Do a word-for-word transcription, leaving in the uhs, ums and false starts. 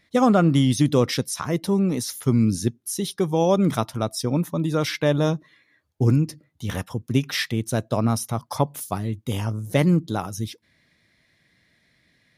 Ja, und dann die Süddeutsche Zeitung ist fünfundsiebzig geworden. Gratulation von dieser Stelle. Und die Republik steht seit Donnerstag Kopf, weil der Wendler sich